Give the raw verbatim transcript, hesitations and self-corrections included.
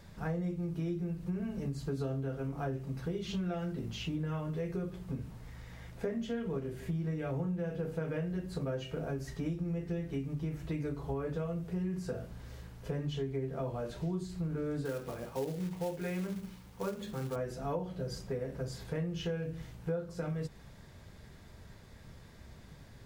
einigen Gegenden, insbesondere im alten Griechenland, in China und Ägypten. Fenchel wurde viele Jahrhunderte verwendet, zum Beispiel als Gegenmittel gegen giftige Kräuter und Pilze. Fenchel gilt auch als Hustenlöser bei Augenproblemen und man weiß auch, dass der, das Fenchel wirksam ist